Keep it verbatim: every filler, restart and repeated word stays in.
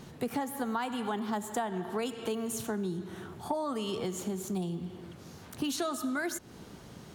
Because the Mighty One has done great things for me. Holy is his name. He shows mercy